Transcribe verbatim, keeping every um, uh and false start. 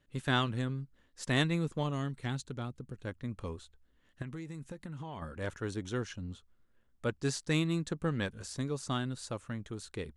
He found him, standing with one arm cast about the protecting post, and breathing thick and hard after his exertions, but disdaining to permit a single sign of suffering to escape.